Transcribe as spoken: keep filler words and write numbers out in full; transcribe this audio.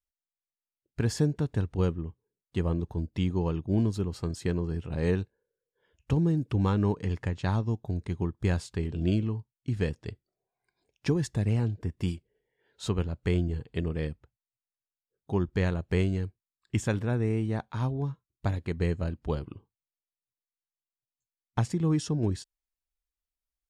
Preséntate al pueblo, llevando contigo a algunos de los ancianos de Israel. Toma en tu mano el cayado con que golpeaste el Nilo y vete. Yo estaré ante ti sobre la peña en Horeb. Golpea la peña y saldrá de ella agua para que beba el pueblo. Así lo hizo Moisés.